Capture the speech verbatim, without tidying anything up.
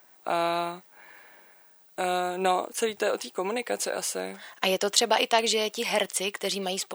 a Uh, no, co víte o té komunikaci asi. A je to třeba i tak, že ti herci, kteří mají